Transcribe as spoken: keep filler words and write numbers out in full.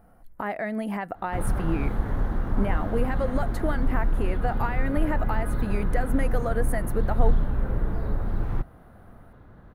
I Only Have Eyes for You. Now, we have a lot to unpack here. The I Only Have Eyes for You does make a lot of sense with the whole